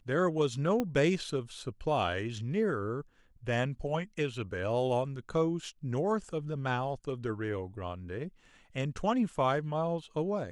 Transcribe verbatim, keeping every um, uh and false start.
There was no base of supplies nearer than Point Isabel on the coast north of the mouth of the Rio Grande and twenty-five miles away.